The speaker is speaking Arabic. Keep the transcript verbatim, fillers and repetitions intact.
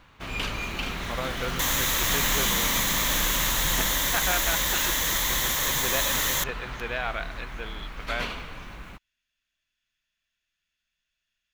خلاص لازم تنزل. انزل انزل انزل اعرق انزل تبان.